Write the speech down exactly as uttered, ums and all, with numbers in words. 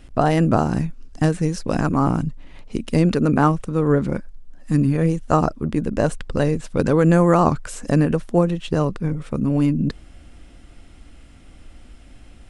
By and by, as he swam on, he came to the mouth of a river, and here he thought would be the best place, for there were no rocks, and it afforded shelter from the wind.